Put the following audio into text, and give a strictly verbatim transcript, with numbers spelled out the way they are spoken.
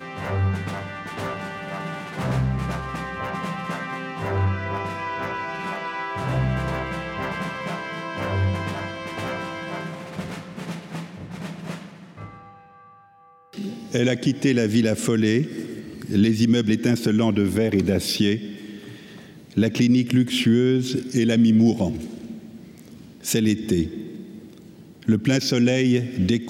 Elle a quitté la ville affolée, les immeubles étincelants de verre et d'acier, la clinique luxueuse et l'ami mourant. C'est l'été. Le plein soleil découvre